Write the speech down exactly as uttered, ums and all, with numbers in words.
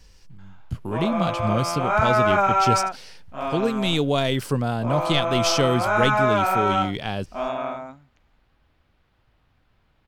pretty much most of it positive, but just pulling me away from uh, knocking out these shows regularly for you as...